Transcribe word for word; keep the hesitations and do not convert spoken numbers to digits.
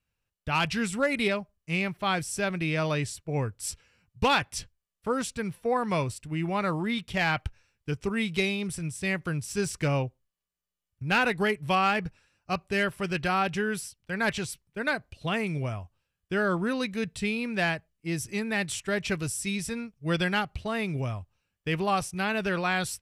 Dodgers Radio, A M five seventy L A Sports. But first and foremost, we want to recap the three games in San Francisco. Not a great vibe up there for the Dodgers. They're not just they're not playing well. They're a really good team that is in that stretch of a season where they're not playing well. They've lost nine of their last